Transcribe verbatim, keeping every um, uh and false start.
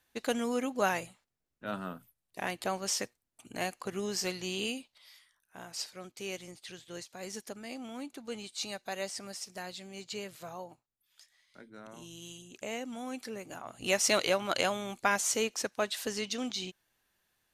fica no Uruguai. Aham. Tá? Então você, né, cruza ali as fronteiras entre os dois países, também muito bonitinha, parece uma cidade medieval. Legal. E é muito legal. E assim, é, uma, é um passeio que você pode fazer de um dia.